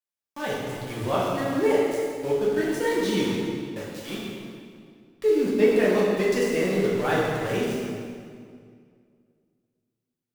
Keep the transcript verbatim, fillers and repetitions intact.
Why, you lost your wits. Both the prince and you. And me? Do you think I look fit to stand in the bride's place?